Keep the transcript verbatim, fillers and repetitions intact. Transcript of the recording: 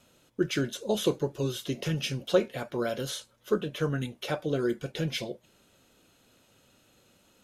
Richards also proposed the tension plate apparatus for determining capillary potential.